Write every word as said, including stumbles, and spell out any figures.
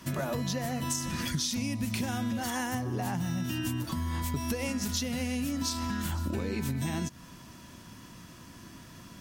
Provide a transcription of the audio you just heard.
projects. She'd become my life, but things have changed. Waving hands.